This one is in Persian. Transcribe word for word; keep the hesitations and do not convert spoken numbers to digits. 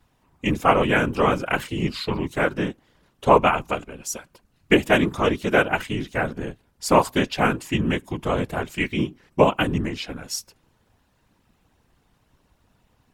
این فرایند را از اخیر شروع کرده تا به اول برسد. بهترین کاری که در اخیر کرده ساخت چند فیلم کوتاه تلفیقی با انیمیشن است.